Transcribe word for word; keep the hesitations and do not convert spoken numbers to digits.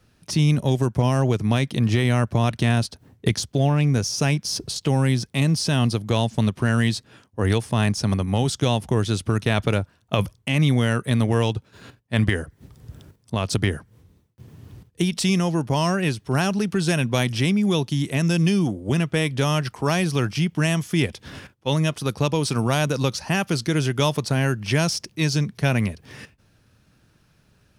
Teen Over Par with Mike and J R podcast, exploring the sights, stories, and sounds of golf on the prairies, where you'll find some of the most golf courses per capita of anywhere in the world, and beer. Lots of beer. eighteen Over Par is proudly presented by Jamie Wilkie and the new Winnipeg Dodge Chrysler Jeep Ram Fiat. Pulling up to the clubhouse in a ride that looks half as good as your golf attire just isn't cutting it.